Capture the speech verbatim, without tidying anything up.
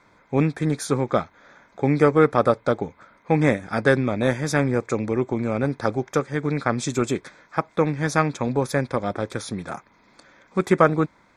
온 피닉스호가 공격을 받았다고 홍해, 아덴만의 해상위협 정보를 공유하는 다국적 해군 감시 조직 합동해상정보센터가 밝혔습니다. 후티 반군